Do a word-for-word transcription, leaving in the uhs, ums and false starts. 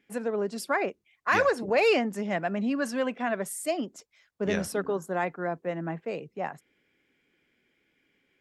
of the religious right. I yeah. was way into him. I mean, he was really kind of a saint within yeah. the circles that I grew up in in my faith. Yes.